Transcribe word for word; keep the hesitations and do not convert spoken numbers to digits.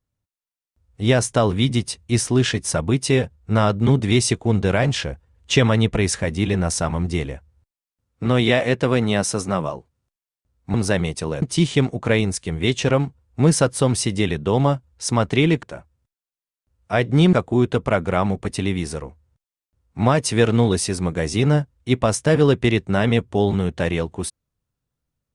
Я стал видеть и слышать события на одну-две секунды раньше, чем они происходили на самом деле. Но я этого не осознавал. М заметил это. Тихим украинским вечером мы с отцом сидели дома, смотрели кто одним какую-то программу по телевизору. Мать вернулась из магазина и поставила перед нами полную тарелку с